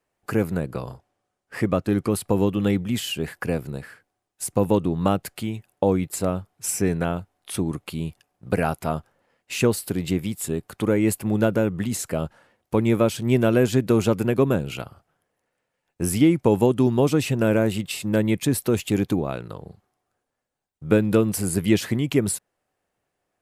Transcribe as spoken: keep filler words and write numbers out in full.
krewnego, chyba tylko z powodu najbliższych krewnych, z powodu matki, ojca, syna, córki, brata, siostry dziewicy, która jest mu nadal bliska, ponieważ nie należy do żadnego męża. Z jej powodu może się narazić na nieczystość rytualną. Będąc zwierzchnikiem